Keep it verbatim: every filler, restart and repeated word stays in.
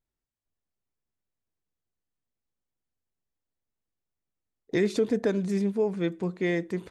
Eles estão tentando desenvolver, porque tem